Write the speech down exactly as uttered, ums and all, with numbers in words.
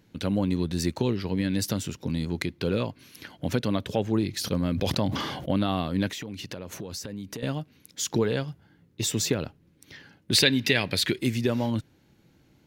notamment au niveau des écoles. Je reviens un instant sur ce qu'on a évoqué tout à l'heure. En fait, on a trois volets extrêmement importants. On a une action qui est à la fois sanitaire, scolaire et sociale. Le sanitaire, parce que évidemment,